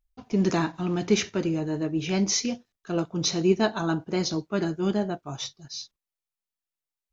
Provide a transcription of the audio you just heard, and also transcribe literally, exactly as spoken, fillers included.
tindrà el mateix període de vigència que la concedida a l'empresa operadora d'apostes.